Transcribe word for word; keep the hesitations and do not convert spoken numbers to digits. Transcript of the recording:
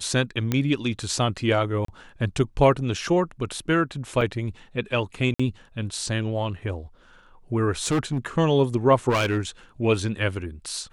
sent immediately to Santiago and took part in the short but spirited fighting at El Caney and San Juan Hill, where a certain colonel of the Rough Riders was in evidence.